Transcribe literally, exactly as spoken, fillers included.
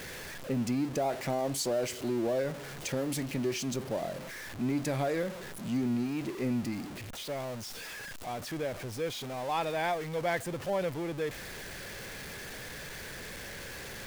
Indeed.com slash Blue Wire. Terms and conditions apply. Need to hire? You need Indeed. Sounds uh, to that position. A lot of that, we can go back to the point of who did they...